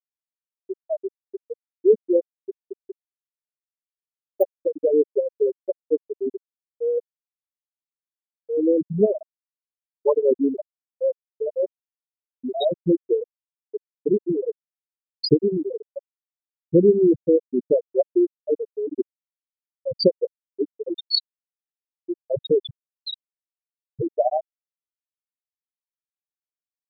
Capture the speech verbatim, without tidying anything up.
What do I do now? I take it. Sitting there, putting in the first because what is I don't know. That's it. That's it. Take that.